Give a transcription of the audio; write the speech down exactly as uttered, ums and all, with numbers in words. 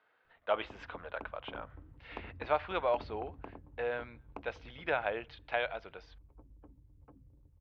Glaube ich, das ist kompletter Quatsch, ja. Es war früher aber auch so, ähm, dass die Lieder halt teil also das